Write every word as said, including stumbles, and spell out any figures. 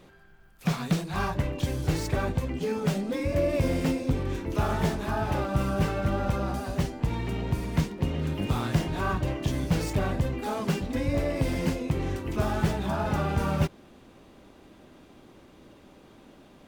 Flying high to the sky, you and me. Flying high. Flying high to the sky, come with me. Flying high.